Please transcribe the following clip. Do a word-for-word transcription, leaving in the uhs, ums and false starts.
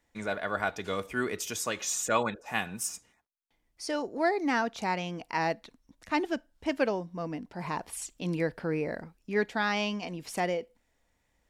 things I've ever had to go through. It's just like so intense. So we're now chatting at kind of a pivotal moment, perhaps, in your career. You're trying, and you've said it